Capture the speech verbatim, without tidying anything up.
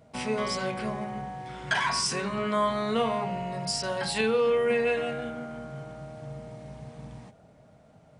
Feels like home, sitting all alone inside your room.